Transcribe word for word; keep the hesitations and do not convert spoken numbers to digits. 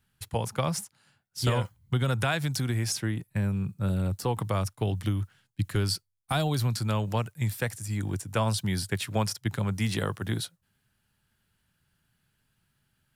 podcast. So yeah. we're going to dive into the history and uh, talk about Cold Blue, because I always want to know what infected you with the dance music that you wanted to become a D J or a producer.